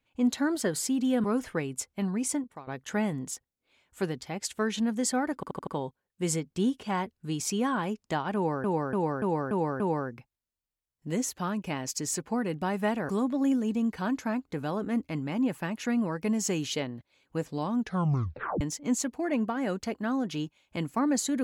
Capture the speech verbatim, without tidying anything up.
in terms of C D M growth rates and recent product trends. For the text version of this article, visit d cat v c i dot org. This podcast is supported by Vetter, globally leading contract development and manufacturing organization with long-term experience in supporting biotechnology and pharmaceutical